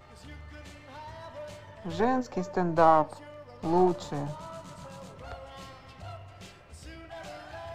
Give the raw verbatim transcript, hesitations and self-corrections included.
Женский стендап лучшее.